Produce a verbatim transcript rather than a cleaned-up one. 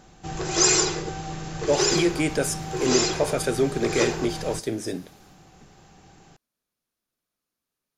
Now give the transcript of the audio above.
Doch ihr geht das in den Koffer versunkene Geld nicht aus dem Sinn.